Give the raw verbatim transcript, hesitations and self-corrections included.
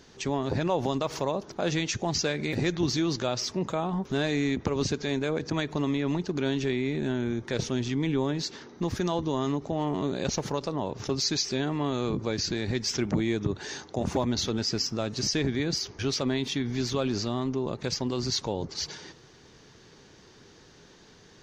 Renovando a frota, a gente consegue reduzir os gastos com o carro, né? E para você ter uma ideia, vai ter uma economia muito grande aí, questões de milhões, no final do ano com essa frota nova. Todo o sistema vai ser redistribuído conforme a sua necessidade de serviço, justamente visualizando a questão das escoltas.